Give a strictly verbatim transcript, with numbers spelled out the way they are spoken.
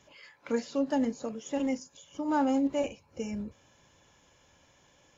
resultan en soluciones sumamente este,